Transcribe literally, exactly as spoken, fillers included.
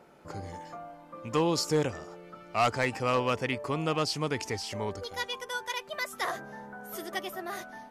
どうしてやら赤い川を渡りこんな場所まで来てしもうとか。二ヶ百堂から来ました。鈴影様、